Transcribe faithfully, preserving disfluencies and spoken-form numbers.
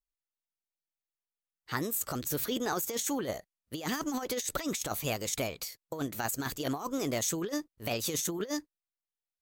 Hans kommt zufrieden aus der Schule. Wir haben heute Sprengstoff hergestellt. Und was macht ihr morgen in der Schule? Welche Schule?